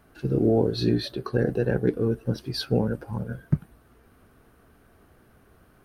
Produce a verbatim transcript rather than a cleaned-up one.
For the war Zeus declared that every oath must be sworn upon her.